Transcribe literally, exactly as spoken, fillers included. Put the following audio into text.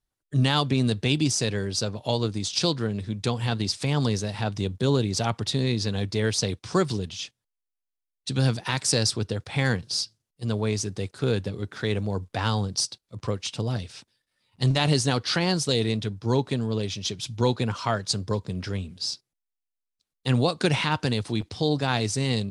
now being the babysitters of all of these children who don't have these families that have the abilities, opportunities, and I dare say privilege to have access with their parents in the ways that they could, that would create a more balanced approach to life. And that has now translated into broken relationships, broken hearts, and broken dreams. And what could happen if we pull guys in